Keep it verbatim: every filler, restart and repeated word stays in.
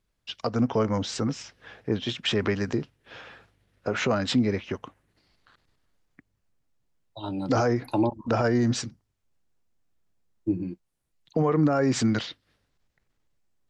Adını koymamışsınız. Henüz hiçbir şey belli değil. Tabii şu an için gerek yok. Daha Anladım. iyi, Tamam. daha iyi misin? Hı hı. Umarım daha iyisindir.